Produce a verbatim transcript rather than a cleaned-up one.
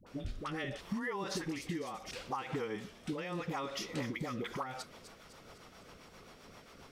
I had realistically two options. I could lay on the couch and become depressed,